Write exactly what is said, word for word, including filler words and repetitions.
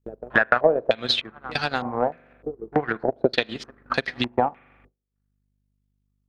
La parole est à Monsieur Pierre Alain Mouet pour le groupe socialiste républicain.